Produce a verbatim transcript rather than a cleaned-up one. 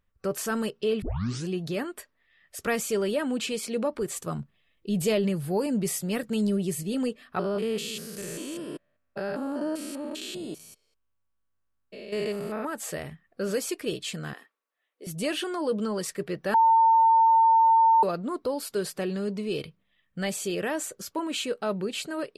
Тот самый эльф из легенд? Спросила я, мучаясь любопытством. Идеальный воин, бессмертный, неуязвимый, а... Информация засекречена. Сдержанно улыбнулась капитан в одну толстую стальную дверь, на сей раз с помощью обычного